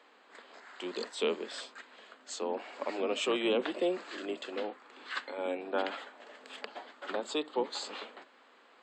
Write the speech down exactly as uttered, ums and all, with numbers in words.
do that service. So I'm gonna show you everything you need to know, and uh, that's it, folks.